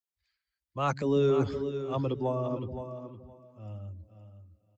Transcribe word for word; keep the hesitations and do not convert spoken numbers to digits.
Makalu, Ahmed Ablam, um,